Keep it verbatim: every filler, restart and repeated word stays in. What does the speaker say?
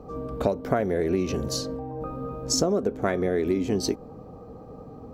called primary lesions. Some of the primary lesions